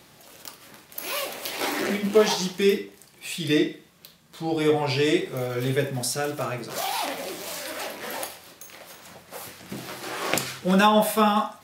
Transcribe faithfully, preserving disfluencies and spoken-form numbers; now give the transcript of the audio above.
Une poche zippée filée pour y ranger euh, les vêtements sales par exemple. On a enfin